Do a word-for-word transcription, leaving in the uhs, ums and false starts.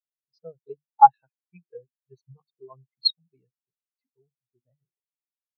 Historically, I have treated does not belong to Soviet political divide.